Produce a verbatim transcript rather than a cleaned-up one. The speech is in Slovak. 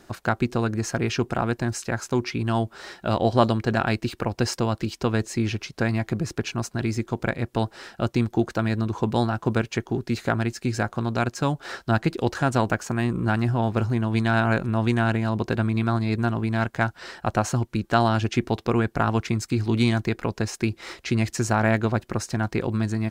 v kapitole, kde sa riešil práve ten vzťah s tou Čínou ohľadom teda aj tých protestov a týchto vecí, že či to je nejaké bezpečnostné riziko pre Apple. Tim Cook tam jednoducho bol na koberčeku tých amerických zákonodarcov. No a keď odchádzal, tak sa na neho vrhli novinári, novinári alebo teda minimálne jedna novinárka a tá sa ho pýtala, že či podporuje právo čínskych ľudí na tie protesty, či nechce zareagovať proste na tie obmedzenia,